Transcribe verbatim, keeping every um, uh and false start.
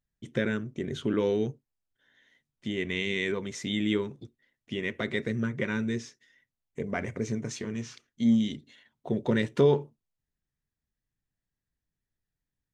Instagram, tiene su logo, tiene domicilio, tiene paquetes más grandes en varias presentaciones y con, con esto